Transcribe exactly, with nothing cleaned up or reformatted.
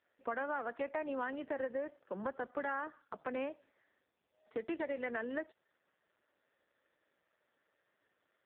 புடவை அவ கேட்டா நீ வாங்கி தர்றது ரொம்ப தப்புடா அப்பனே. செட்டி கடையில் நல்ல